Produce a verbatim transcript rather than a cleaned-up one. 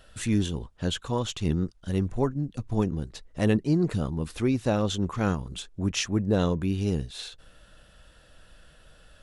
refusal has cost him an important appointment and an income of three thousand crowns, which would now be his.